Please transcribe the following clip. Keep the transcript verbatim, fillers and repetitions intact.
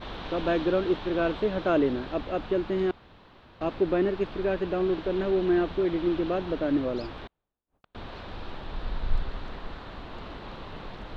का बैकग्राउंड इस प्रकार से हटा लेना है। अब अब चलते हैं, आपको बैनर किस प्रकार से डाउनलोड करना है वो मैं आपको एडिटिंग के बाद बताने वाला हूँ।